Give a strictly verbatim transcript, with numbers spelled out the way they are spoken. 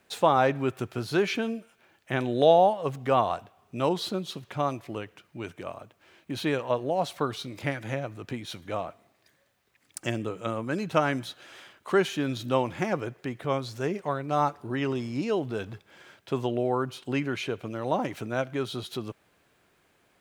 satisfied with the position and law of God, no sense of conflict with God. You see, a, a lost person can't have the peace of God. And uh, many times Christians don't have it because they are not really yielded to the Lord's leadership in their life. And that gives us to the